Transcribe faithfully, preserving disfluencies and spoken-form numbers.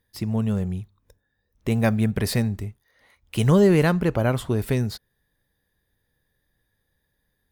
testimonio de mí. Tengan bien presente que no deberán preparar su defensa,